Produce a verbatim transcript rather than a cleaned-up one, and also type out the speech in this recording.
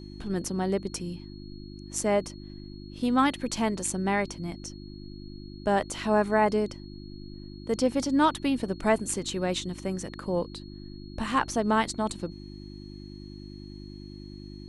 compliments on my liberty, said he might pretend to some merit in it, but however added that if it had not been for the present situation of things at court, perhaps I might not have